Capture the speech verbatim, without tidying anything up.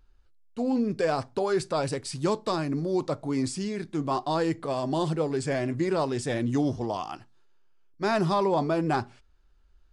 tuntea toistaiseksi jotain muuta kuin siirtymäaikaa mahdolliseen viralliseen juhlaan. Mä en halua mennä